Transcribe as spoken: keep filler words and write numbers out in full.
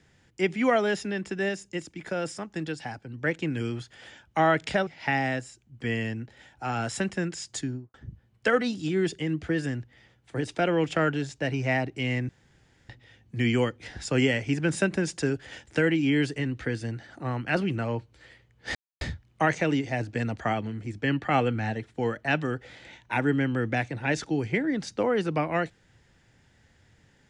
If you are listening to this, it's because something just happened. Breaking news. R. Kelly has been uh, sentenced to thirty years in prison for his federal charges that he had in New York. So, yeah, he's been sentenced to thirty years in prison. Um, as we know, R. Kelly has been a problem. He's been problematic forever. I remember back in high school hearing stories about R.